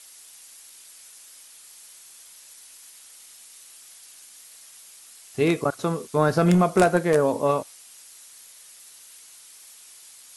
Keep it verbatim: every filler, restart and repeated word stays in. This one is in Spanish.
Sí, con, eso- con esa misma plata que o- o-